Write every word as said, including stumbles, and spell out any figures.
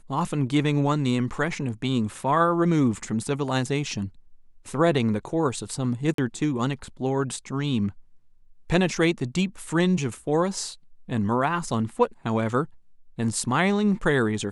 often giving one the impression of being far removed from civilization, threading the course of some hitherto unexplored stream. Penetrate the deep fringe of forests and morass on foot, however, and smiling prairies are